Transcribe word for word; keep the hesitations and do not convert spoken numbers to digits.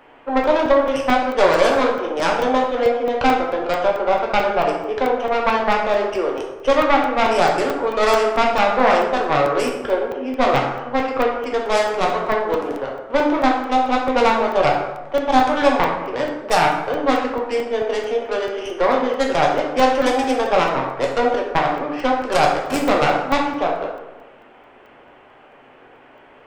Următoarele douăzeci și patru de ore, în Oltenia, vremea se menține caldă pentru această dată calendaristică în cea mai mare parte a regiunii. Cerul va fi variabil, cu un oraș în fața a doua intervalului, când izolat. Va fi condiții de ploaie slabă sau burniță. Vântul va fi slab de la moderat. Temperaturile maxime de astăzi vor fi cuprinse între cincisprezece și douăzeci de grade, iar cele minime de la noapte între patru și opt grade. Izolat va fi ceață.